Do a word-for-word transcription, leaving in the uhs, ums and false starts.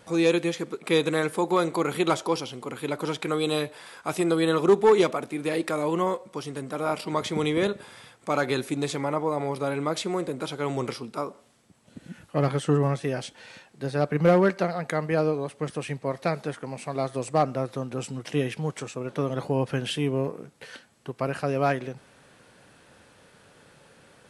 Diario tienes que, que tener el foco en corregir las cosas, en corregir las cosas que no viene haciendo bien el grupo y a partir de ahí cada uno pues intentar dar su máximo nivel para que el fin de semana podamos dar el máximo e intentar sacar un buen resultado. Hola Jesús, buenos días. Desde la primera vuelta han cambiado dos puestos importantes como son las dos bandas donde os nutríais mucho, sobre todo en el juego ofensivo, tu pareja de baile.